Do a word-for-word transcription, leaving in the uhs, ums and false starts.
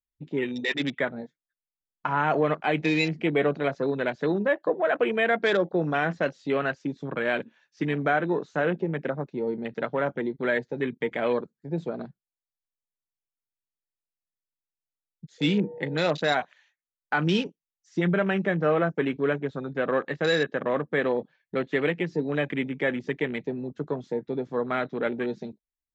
que el de David Carnage. Ah, bueno, ahí te tienes que ver otra, la segunda. La segunda es como la primera, pero con más acción así surreal. Sin embargo, ¿sabes qué me trajo aquí hoy? Me trajo la película esta del Pecador. ¿Qué te suena? Sí, es nueva. O sea, a mí siempre me han encantado las películas que son de terror. Esta es de terror, pero lo chévere es que según la crítica dice que mete muchos conceptos de forma natural de vez en cuando.